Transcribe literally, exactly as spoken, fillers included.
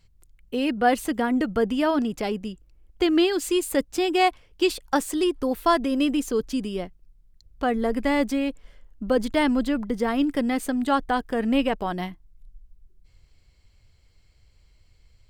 एह् बरसगंढ बधिया होनी चाहिदी ते में उस्सी सच्चें गै किश असली तोह्फा देने दी सोची दी ऐ, पर लगदा ऐ जे बजटै मूजब डिजाइन कन्नै समझौता करने गै पौना ऐ।